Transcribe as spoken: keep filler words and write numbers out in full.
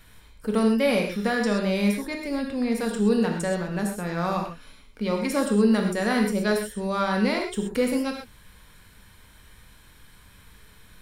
그런데 두 달 전에 소개팅을 통해서 좋은 남자를 만났어요. 그 여기서 좋은 남자는 제가 좋아하는 좋게 생각